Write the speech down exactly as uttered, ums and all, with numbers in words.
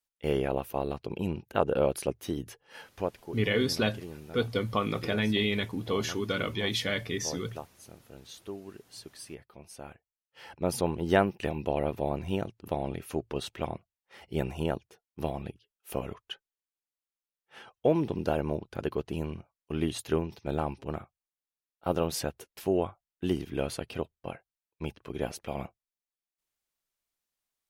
är i alla fall att de inte hade ödslat tid på att gå. Mire ősz lett, Pöttönpanna kelendjéjének utolsó darabja is elkészült. Platsen för en stor succékonsert, men som egentligen bara var en helt vanlig fotbollsplan i en helt vanlig förort. Om de däremot hade gått in och lyst runt med lamporna hade de sett två livlösa kroppar mitt på gräsplanen.